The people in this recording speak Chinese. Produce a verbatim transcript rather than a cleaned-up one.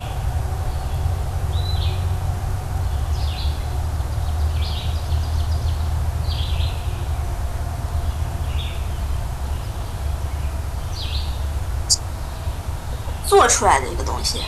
做出来的一个东西。